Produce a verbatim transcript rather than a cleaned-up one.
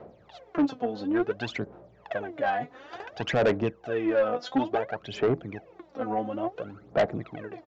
principals and you're the district kind of guy to try to get the uh, schools back up to shape and get enrollment up and back in the community.